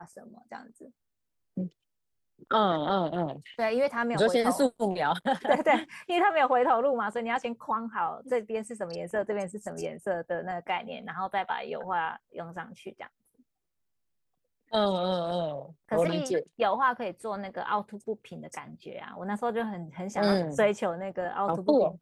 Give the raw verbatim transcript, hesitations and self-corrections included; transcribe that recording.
什么这样子。嗯嗯嗯嗯，对，因为他没有回头，你就先素描，对对，因为他没有回头路嘛，所以你要先框好这边是什么颜色，这边是什么颜色的那个概念，然后再把油画用上去这样子。嗯嗯嗯，可是油画可以做那个凹凸不平的感觉啊，我那时候就很很想要追求那个凹凸不平，嗯